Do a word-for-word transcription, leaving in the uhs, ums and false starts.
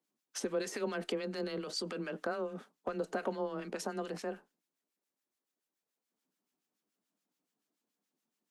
Se parece como al que venden en los supermercados cuando está como empezando a crecer.